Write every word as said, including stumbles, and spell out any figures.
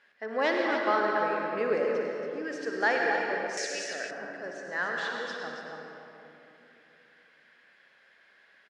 And when McGonagall knew it, he was delighted for his sweetheart, because now she was comfortable.